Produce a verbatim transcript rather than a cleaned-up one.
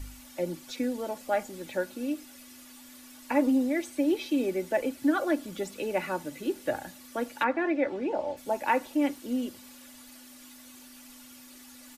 and two little slices of turkey, I mean, you're satiated, but it's not like you just ate a half a pizza. Like, I gotta get real. Like, I can't eat